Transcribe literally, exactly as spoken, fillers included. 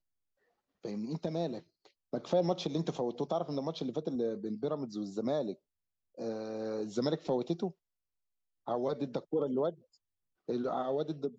فاهمني؟ انت مالك؟ ما كفايه الماتش اللي انت فوتته. تعرف ان الماتش اللي فات اللي بين بيراميدز والزمالك، آه الزمالك فوتته. عواد ادى الكوره للواد. عواد ادى